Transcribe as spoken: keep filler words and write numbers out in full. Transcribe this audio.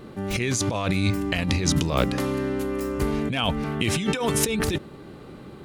his body and his blood. Now, if you don't think that